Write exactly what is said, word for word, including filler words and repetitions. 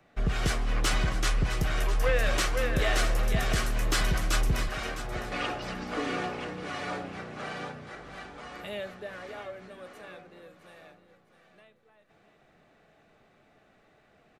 Hands down, y'all already know what time it is, man.